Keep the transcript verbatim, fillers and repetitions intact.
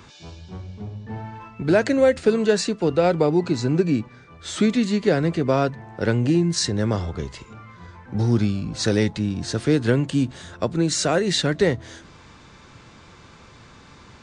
Black and white film जैसी पोद्दार बाबू की जिंदगी स्वीटी जी के आने के बाद रंगीन सिनेमा हो गई थी। भूरी, सलेटी, सफेद रंग की अपनी सारी शर्टें